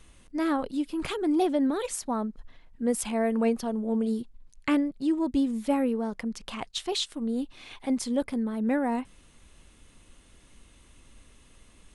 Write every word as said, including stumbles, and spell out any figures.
"Now you can come and live in my swamp," Miss Heron went on warmly, "and you will be very welcome to catch fish for me and to look in my mirror."